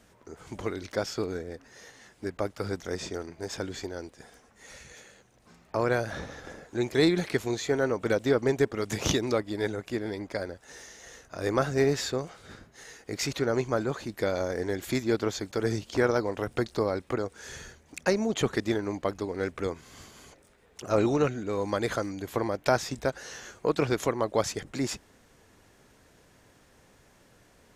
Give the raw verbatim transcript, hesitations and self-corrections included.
por el caso de, de pactos de traición. Es alucinante. Ahora, lo increíble es que funcionan operativamente protegiendo a quienes los quieren en cana. Además de eso, existe una misma lógica en el F I D y otros sectores de izquierda con respecto al P R O. Hay muchos que tienen un pacto con el P R O. Algunos lo manejan de forma tácita, otros de forma cuasi explícita.